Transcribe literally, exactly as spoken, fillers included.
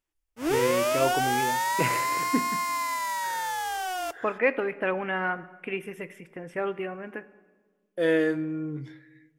Eh, ¿qué hago con mi vida? ¿Por qué? ¿Tuviste alguna crisis existencial últimamente? Em,